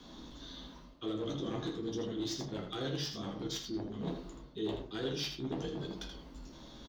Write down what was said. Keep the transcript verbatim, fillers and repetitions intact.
Ha lavorato anche come giornalista per Irish Barbers Journal e Irish Independent.